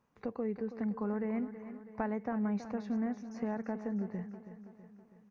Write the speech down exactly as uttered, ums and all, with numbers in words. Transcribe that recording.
Gustuko dituzten koloreen paleta maiztasunez zeharkatzen dute.